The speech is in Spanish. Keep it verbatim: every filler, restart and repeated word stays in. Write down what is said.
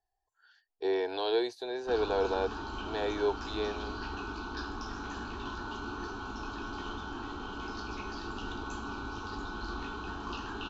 Eh, no lo he visto necesario, la verdad, me ha ido bien.